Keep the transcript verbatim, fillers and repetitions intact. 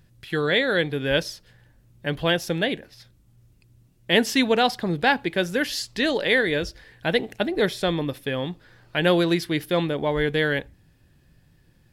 pure air into this and plant some natives and see what else comes back, because there's still areas. I think I think there's some on the film. I know at least we filmed it while we were there.